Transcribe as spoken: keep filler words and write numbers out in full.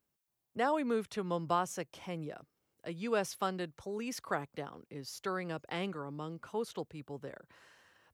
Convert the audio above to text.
Now we move to Mombasa, Kenya. A U S-funded police crackdown is stirring up anger among coastal people there.